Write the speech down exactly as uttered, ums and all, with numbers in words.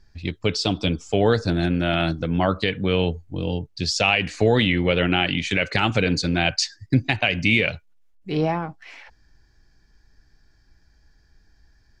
you put something forth, and then uh, the market will will decide for you whether or not you should have confidence in that in that idea. Yeah.